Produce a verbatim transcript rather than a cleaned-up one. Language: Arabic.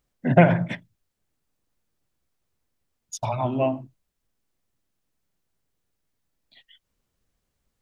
سبحان الله.